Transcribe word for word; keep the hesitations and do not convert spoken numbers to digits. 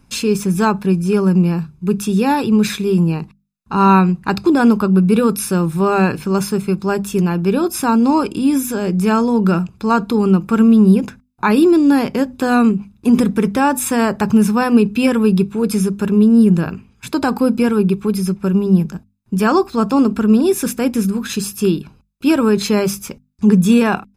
за пределами бытия и мышления. А откуда оно как бы берется в философии Плотина? Берется оно из диалога Платона-Парменид, а именно это интерпретация так называемой первой гипотезы Парменида. Что такое первая гипотеза Парменида? Диалог Платона-Парменид состоит из двух частей. Первая часть, где